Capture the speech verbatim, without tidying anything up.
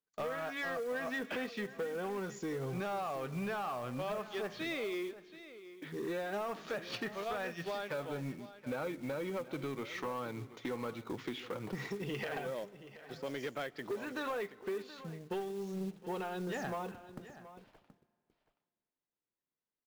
Where's your Where's your fishy friend? I want to see him. No, no, no well, fishy. Yeah, no fishy friend, Kevin. Now, now you have to build a shrine to your magical fish friend. Yeah. I will. Yeah. Just let me get back to. Isn't there like fish bowls going on in this yeah. mod? Yeah.